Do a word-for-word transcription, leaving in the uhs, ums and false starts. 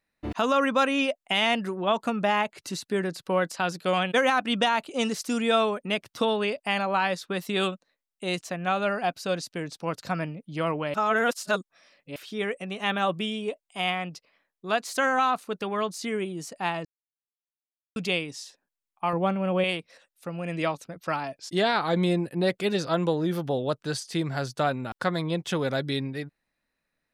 Hello, everybody, and welcome back to Spirited Sports. How's it going? Very happy to be back in the studio. Nick, Tully, and Elias with you. It's another episode of Spirited Sports coming your way. Here in the M L B, and let's start off with the World Series as Blue Jays are one win away from winning the ultimate prize. Yeah, I mean, Nick, it is unbelievable what this team has done coming into it. I mean, it,